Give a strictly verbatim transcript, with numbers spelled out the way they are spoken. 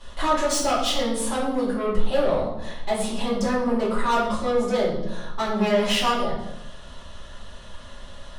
Counter-Strike Chen suddenly grew pale, as he had done when the crowd closed in on Vereshchagin.